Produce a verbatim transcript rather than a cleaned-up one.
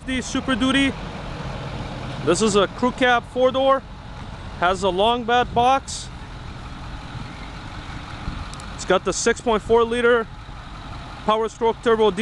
The Super Duty. This is a crew cab four door. Has a long bed box. It's got the six point four liter Power Stroke Turbo